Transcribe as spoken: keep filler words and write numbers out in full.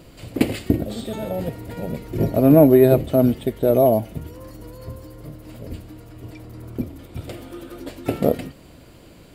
I don't know, but you have time to take that off. But